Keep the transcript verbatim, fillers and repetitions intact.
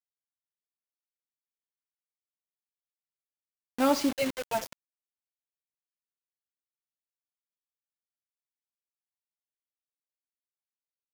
No, sí tienes razón.